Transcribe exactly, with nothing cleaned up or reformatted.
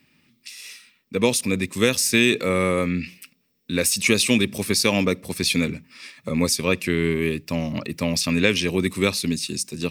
D'abord, ce qu'on a découvert, c'est euh, la situation des professeurs en bac professionnel. Euh, moi, c'est vrai que, étant, étant ancien élève, j'ai redécouvert ce métier. C'est-à-dire